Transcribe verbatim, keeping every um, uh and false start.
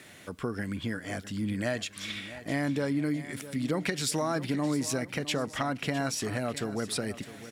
our programming here at the Union Edge. And, uh, you know, if you don't catch us live, you can always uh, catch our podcast and head out to our website at the